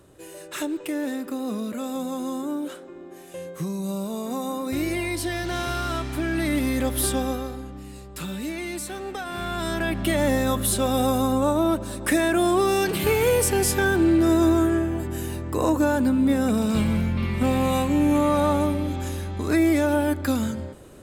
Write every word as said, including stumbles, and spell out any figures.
함께 걸어 우오, 이젠 아플 일 없어 더 이상 바랄 게 없어 괴로운 이 세상 널 꼭 안으면 oh, oh, we are gone